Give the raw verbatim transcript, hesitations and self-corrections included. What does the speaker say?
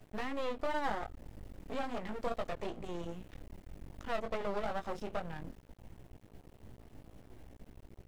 ด้านนี้ก็ยังเห็นทำตัวปกติดีใครจะไปรู้ล่ะว่าเขาคิดแบบนั้น